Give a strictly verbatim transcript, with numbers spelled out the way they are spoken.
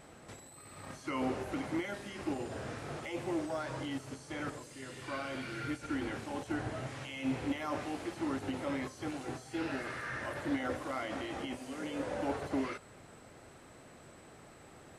So for the Khmer people, Angkor Wat is the center of their pride and their history and their culture, and now Bokator is becoming a similar symbol of Khmer pride. It is learning Bokator